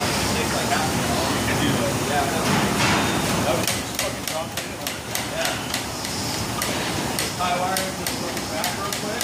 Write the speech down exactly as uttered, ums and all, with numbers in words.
Things like that, you know, you can do it. Yeah, I know. That was just fucking drop in. Yeah. Tie wire into the back real quick.